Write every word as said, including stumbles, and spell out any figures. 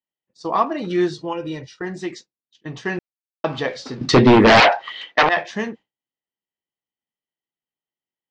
So I'm going to use one of the intrinsic, intrinsic objects to, to do that. And that trend